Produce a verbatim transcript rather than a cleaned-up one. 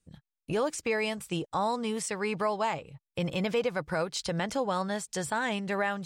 You'll experience the all-new Cerebral Way, an innovative approach to mental wellness designed around